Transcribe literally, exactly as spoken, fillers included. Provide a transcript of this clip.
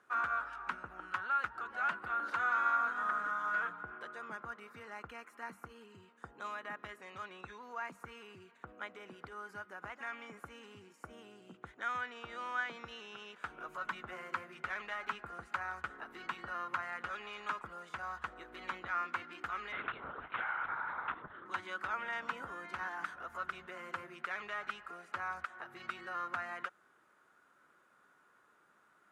Ninguna en la disco te alcanza. Touch on my body feel like ecstasy. No other person, only you I see. My daily dose of the vitamin C, C. Now only you I need. Off of the bed every time that it goes down. I feel the love, why I don't need no closure. You feeling down, baby, come let me hold ya. Would you come let me hold ya? Off of the bed every time that it goes down. I feel the love, why I don't